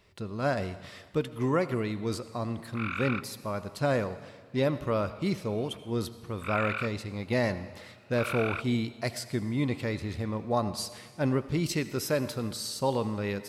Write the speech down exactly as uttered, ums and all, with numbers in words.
delay. But Gregory was unconvinced by the tale. The emperor, he thought, was prevaricating again. Therefore he excommunicated him at once and repeated the sentence solemnly at